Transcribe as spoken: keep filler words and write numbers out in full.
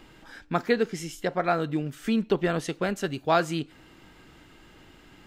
ma credo che si stia parlando di un finto piano sequenza di quasi